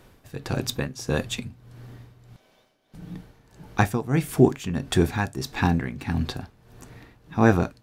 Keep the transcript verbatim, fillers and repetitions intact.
effort I'd spent searching. I felt very fortunate to have had this panda encounter. However,